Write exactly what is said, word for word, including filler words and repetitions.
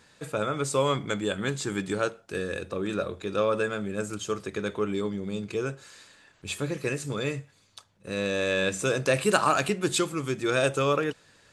فاهمان، بس هو ما بيعملش فيديوهات آه، طويلة او كده، هو دايما بينزل شورت كده كل يوم يومين كده. مش فاكر كان اسمه ايه. آه، س- انت اكيد ع- اكيد بتشوف له فيديوهات، هو راجل